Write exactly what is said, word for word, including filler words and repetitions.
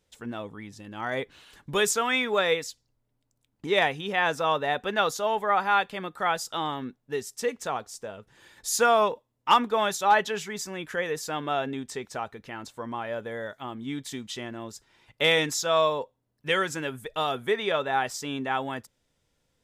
for no reason, all right? But so anyways, yeah, he has all that. But no, so overall, how I came across um this TikTok stuff. So I'm going, so I just recently created some uh, new TikTok accounts for my other um YouTube channels. And so there was an, a video that I seen that I went